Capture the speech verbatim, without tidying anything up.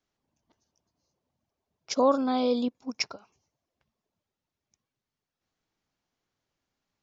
черная липучка